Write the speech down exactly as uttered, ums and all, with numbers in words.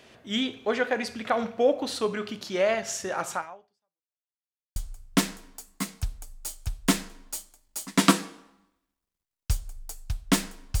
E hoje eu quero explicar um pouco sobre o que, que é essa auto.